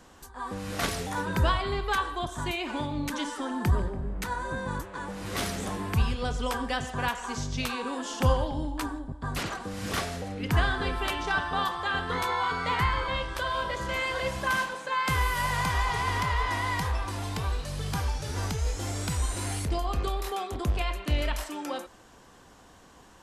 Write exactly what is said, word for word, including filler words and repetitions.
Vai levar você onde sonhou. São filas longas pra assistir o show, gritando em frente à porta do hotel. Nem toda estrela está no céu. Todo mundo quer ter a sua